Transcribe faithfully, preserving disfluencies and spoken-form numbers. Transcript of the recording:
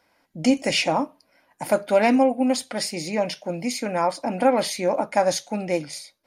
Dit això, efectuarem algunes precisions condicionals amb relació a cadascun d'ells.